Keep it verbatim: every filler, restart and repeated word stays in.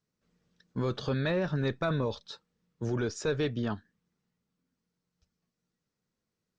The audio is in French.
Votre mère n'est pas morte, vous le savez bien.